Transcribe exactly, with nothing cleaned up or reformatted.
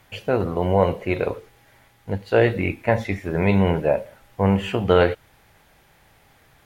Annect-a d lumuṛ n tilawt, netta i d-yekkan si tedmi n umdan, ur ncudd ɣer-k.